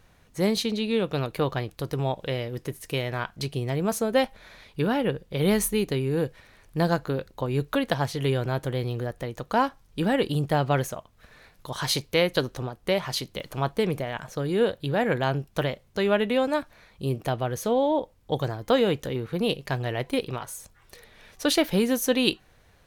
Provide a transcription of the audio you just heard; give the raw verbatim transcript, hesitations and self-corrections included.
全身持久力の強化にとても、えー、うってつけな時期になりますので、いわゆる エルエスディー という長くこうゆっくりと走るようなトレーニングだったりとか、いわゆるインターバル走、こう走ってちょっと止まって走って止まってみたいな、そういういわゆるラントレと言われるようなインターバル走を行うと良いというふうに考えられています。そしてフェーズスリー、